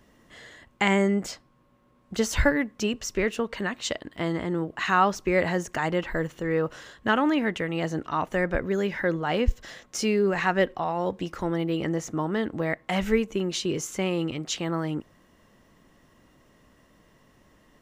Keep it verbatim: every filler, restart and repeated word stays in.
and just her deep spiritual connection and, and how spirit has guided her through not only her journey as an author, but really her life, to have it all be culminating in this moment where everything she is saying and channeling